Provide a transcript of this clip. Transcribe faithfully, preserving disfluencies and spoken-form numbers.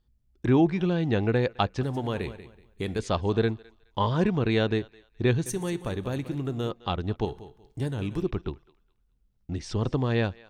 രോഗികളായ ഞങ്ങടെ അച്ഛനമ്മമാരെ എന്റെ സഹോദരൻ ആരും അറിയാതെ രഹസ്യമായി പരിപാലിക്കുന്നുണ്ടെന്ന് അറിഞ്ഞപ്പോ ഞാൻ അത്ഭുതപ്പെട്ടു. നിസ്വാർത്ഥമായ